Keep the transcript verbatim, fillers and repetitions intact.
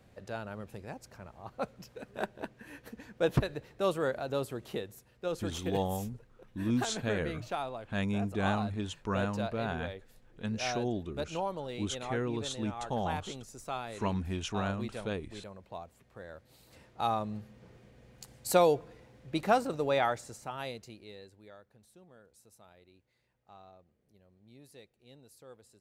Done. I remember thinking that's kind of odd, but th those were uh, those were kids. Those were his kids. long, loose hair like, hanging down odd. his brown but, uh, back anyway, and uh, shoulders but normally was in carelessly our, tossed society, from his round uh, we don't, face. We don't applaud for prayer. Um, so, because of the way our society is, we are a consumer society. Uh, you know, music in the services